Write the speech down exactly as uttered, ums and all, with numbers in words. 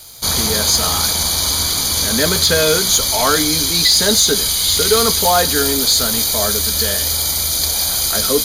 P S I. And nematodes are U V sensitive, so don't apply during the sunny part of the day. I hope